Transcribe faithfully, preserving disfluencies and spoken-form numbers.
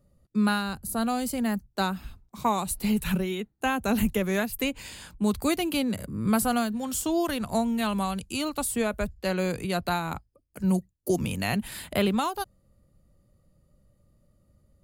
Mä sanoisin, että haasteita riittää tällä kevyesti, mutta kuitenkin mä sanoin, että mun suurin ongelma on iltasyöpöttely ja tää nukkuminen. Eli mä otan